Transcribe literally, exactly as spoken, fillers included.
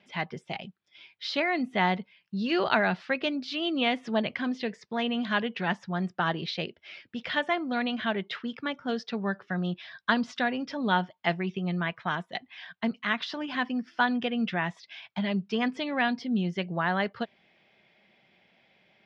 had to say. Sharon said, "You are a friggin' genius when it comes to explaining how to dress one's body shape. Because I'm learning how to tweak my clothes to work for me, I'm starting to love everything in my closet. I'm actually having fun getting dressed, and I'm dancing around to music while I put